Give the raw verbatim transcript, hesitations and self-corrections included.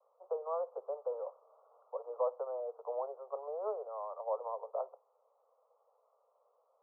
sesenta y nueve setenta y dos. Cualquier cosa me, se comunican conmigo y no, nos volvemos a contactar.